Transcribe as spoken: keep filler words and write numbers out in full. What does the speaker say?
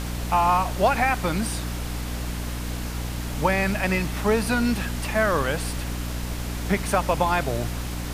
Uh, what happens when an imprisoned terrorist picks up a Bible